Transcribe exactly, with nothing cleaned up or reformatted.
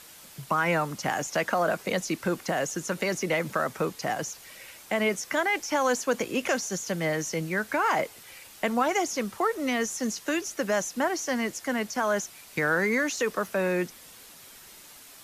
biome test. I call it a fancy poop test. It's a fancy name for a poop test. And it's going to tell us what the ecosystem is in your gut. And why that's important is since food's the best medicine, it's going to tell us, here are your superfoods.